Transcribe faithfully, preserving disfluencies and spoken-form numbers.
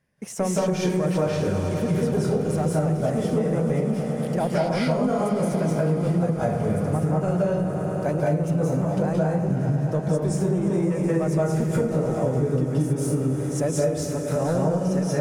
Schöne Vorstellung. Ich finde es so, dass er gleich mehr erwähnt, ja, schon an, dass das ein Kinderprojekt. Man hat dann deine Kinder sind noch klein, da bist du die Idee, was für Fütter auch mit einem gewissen Selbstvertrauen,